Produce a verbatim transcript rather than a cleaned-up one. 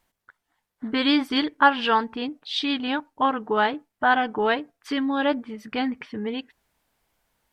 Brizil, Arǧentin, Cili, Urugway, Paragway d timura i d-yezgan deg Temrikt.